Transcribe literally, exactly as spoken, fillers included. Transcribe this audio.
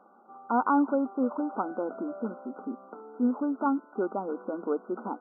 而安徽最辉煌的鼎盛时期，仅徽商就占有全国资产